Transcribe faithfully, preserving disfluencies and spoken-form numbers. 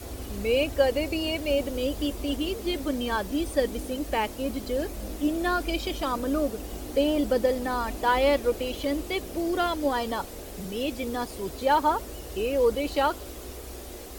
में कदें बी एह् मेद नेईं कीती ही जे बुनियादी सर्विसिंग पैकेज च इन्ना किश शामल होग। तेल बदलना, टायर रोटेशन ते पूरा मुआयना! में जिन्ना सोचेआ हा, एह् ओह्दे शा